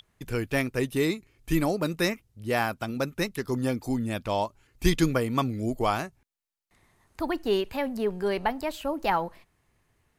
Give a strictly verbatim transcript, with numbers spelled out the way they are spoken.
thời trang tái chế, thi nấu bánh tét và tặng bánh tét cho công nhân khu nhà trọ, thi trưng bày mâm ngũ quả. Thưa quý vị, theo nhiều người bán vé số dạo,